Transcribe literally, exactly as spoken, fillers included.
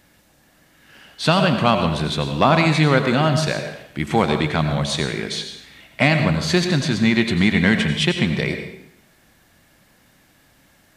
Solving problems is a lot easier at the onset before they become more serious. And when assistance is needed to meet an urgent shipping date,